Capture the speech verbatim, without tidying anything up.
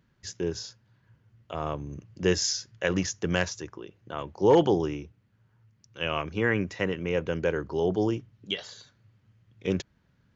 this, um, this at least domestically. Now, globally, you know, I'm hearing Tenet may have done better globally. Yes. In